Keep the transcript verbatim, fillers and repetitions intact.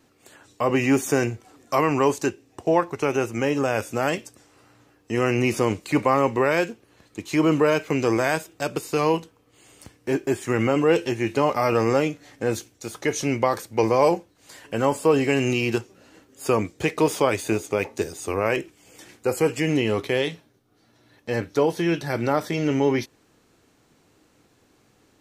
I'll be using oven roasted pork, which I just made last night. You're going to need some Cubano bread. The Cuban bread from the last episode. If, if you remember it. If you don't, I'll have a link in the description box below. And also, you're going to need some pickle slices like this, alright? That's what you need, okay? And if those of you have not seen the movie